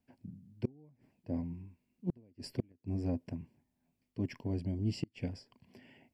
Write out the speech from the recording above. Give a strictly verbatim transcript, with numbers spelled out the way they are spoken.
до, там, ну давайте сто лет назад, там, точку возьмем, не сейчас.